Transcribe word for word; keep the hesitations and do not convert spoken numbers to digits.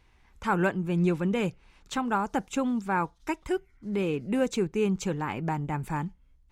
thảo luận về nhiều vấn đề, trong đó tập trung vào cách thức để đưa Triều Tiên trở lại bàn đàm phán.